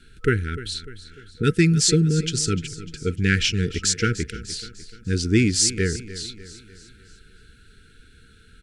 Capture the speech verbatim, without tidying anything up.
Perhaps nothing so much a subject of national extravagance as these spirits.